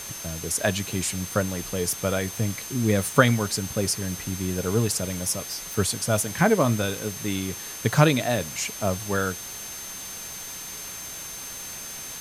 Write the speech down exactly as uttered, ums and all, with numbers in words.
uh, this education-friendly place. But I think we have frameworks in place here in P V that are really setting us up for success and kind of on the the, the cutting edge of where